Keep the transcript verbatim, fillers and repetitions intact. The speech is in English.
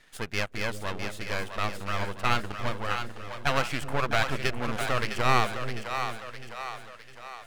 It's like the F B S level. You see guys bouncing around all the time to the point where L S U's quarterback who didn't win the starting job